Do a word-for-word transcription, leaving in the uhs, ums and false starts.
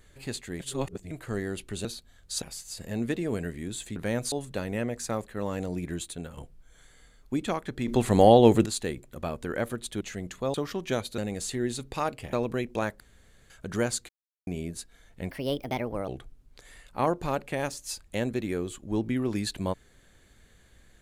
history so with couriers presents tests and video interviews for advanced dynamic South Carolina leaders to know. We talk to people from all over the state about their efforts to achieve twelve social justice and a series of podcasts celebrate Black, address needs, and create a better world. Our podcasts and videos will be released monthly.